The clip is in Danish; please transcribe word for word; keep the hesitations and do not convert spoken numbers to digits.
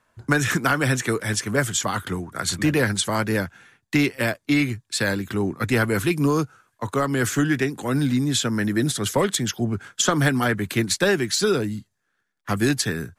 Men, nej, men han skal, han skal i hvert fald svare klogt. Altså men... det der, han svarer der, det er ikke særlig klogt. Og det har i hvert fald ikke noget at gøre med at følge den grønne linje, som man i Venstres folketingsgruppe, som han mig bekendt stadigvæk sidder i, har vedtaget.